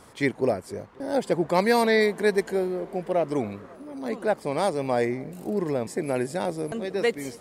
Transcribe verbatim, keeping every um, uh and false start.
circulația. Ăștia cu camioane crede că cumpăra drumul. Mai claxonează, mai urlă, semnalizează. Vedeți prin